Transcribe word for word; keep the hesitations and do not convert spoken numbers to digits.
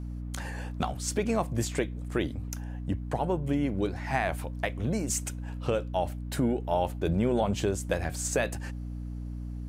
Now, speaking of District three, you probably would have at least heard of two of the new launches that have set